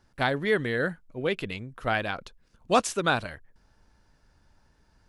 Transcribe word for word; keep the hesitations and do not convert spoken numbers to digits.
Guy Rearmere, awakening, cried out, "What's the matter?"